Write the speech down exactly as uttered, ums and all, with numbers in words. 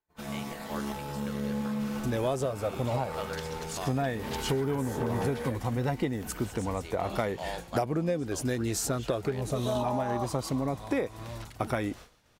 でわざわざこの少ない少量のこの Z のためだけに作ってもらって、赤いダブルネームですね、日産とあけぼのさんの名前を入れさせてもらって赤い